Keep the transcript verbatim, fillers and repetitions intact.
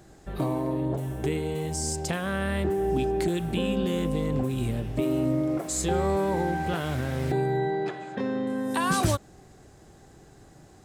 All this time we could be living, we have been so blind.